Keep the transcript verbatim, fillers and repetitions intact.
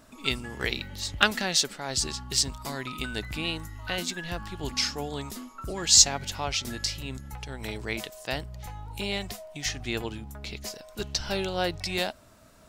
in raids. I'm kind of surprised this isn't already in the game, as you can have people trolling or sabotaging the team during a raid event, and you should be able to kick them. The title idea,